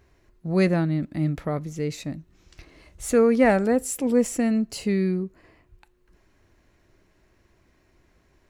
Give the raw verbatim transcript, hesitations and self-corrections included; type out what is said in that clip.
with an im- improvisation. So yeah, let's listen to